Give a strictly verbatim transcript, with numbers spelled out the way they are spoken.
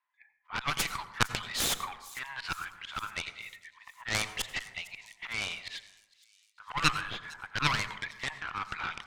Biological catalysts called enzymes are needed, with names ending in A's. The monomers are now able to enter our blood